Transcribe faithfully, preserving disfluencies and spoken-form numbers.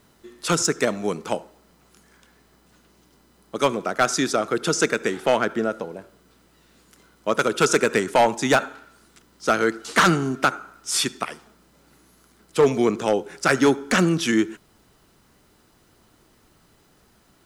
出色嘅門徒。我今日同大家思想佢出色嘅地方喺邊一度呢？我覺得佢出色嘅地方之一就係佢跟得徹底。做門徒就係要跟住